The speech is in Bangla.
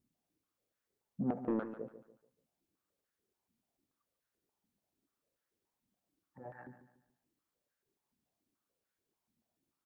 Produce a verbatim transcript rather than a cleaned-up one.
হ্যাঁ, হ্যাঁ।